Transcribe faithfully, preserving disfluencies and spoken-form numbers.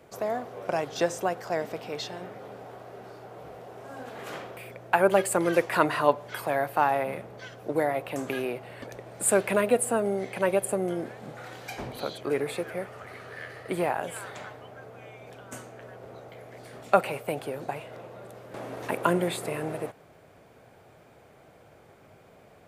There, but I'd just like clarification. I would like someone to come help clarify where I can be. So can I get some, can I get some leadership here? Yes. Okay, thank you, bye. I understand that it's